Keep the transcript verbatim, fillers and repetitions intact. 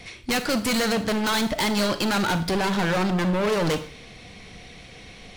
Yaqub delivered the ninth annual Imam Abdullah Harran Memorial Lecture